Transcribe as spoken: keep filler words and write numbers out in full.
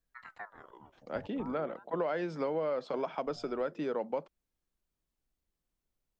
اكيد، لا لا، كله عايز اللي هو يصلحها بس دلوقتي يربطها